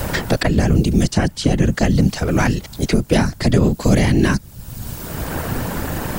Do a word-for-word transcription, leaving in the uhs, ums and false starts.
በቀላሉ እንዲመቻች ያደርጋልም ተብሏል። ኢትዮጵያ ከደቡብ ኮሪያና